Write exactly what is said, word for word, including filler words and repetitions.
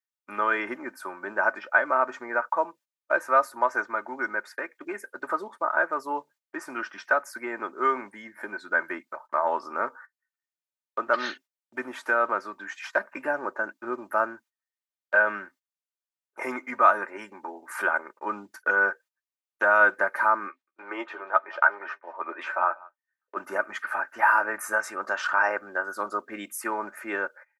neu hingezogen bin, da hatte ich einmal, habe ich mir gedacht, komm, weißt du was, du machst jetzt mal Google Maps weg, du gehst, du versuchst mal einfach so ein bisschen durch die Stadt zu gehen und irgendwie findest du deinen Weg noch nach Hause, ne? Und dann bin ich da mal so durch die Stadt gegangen und dann irgendwann ähm, hängen überall Regenbogenflaggen und äh, da, da kam ein Mädchen und hat mich angesprochen und ich war, und die hat mich gefragt, ja, willst du das hier unterschreiben? Das ist unsere Petition für